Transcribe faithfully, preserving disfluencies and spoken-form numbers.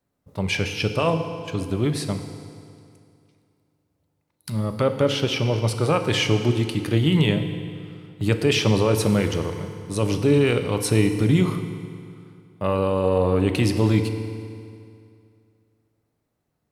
там щось читав, щось дивився. Перше, що можна сказати, що в будь-якій країні є те, що називається мейджорами. Завжди оцей пиріг якийсь великий.